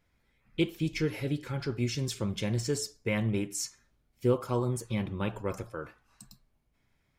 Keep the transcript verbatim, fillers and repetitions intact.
It featured heavy contributions from Genesis bandmates Phil Collins and Mike Rutherford.